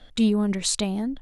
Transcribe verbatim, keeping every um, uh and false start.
Do you understand?